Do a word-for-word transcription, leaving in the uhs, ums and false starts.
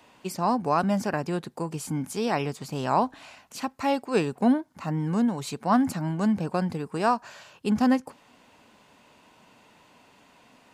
여기서 뭐 하면서 라디오 듣고 계신지 알려주세요. 샵 팔구일공 단문 오십 원, 장문 백 원 들고요. 인터넷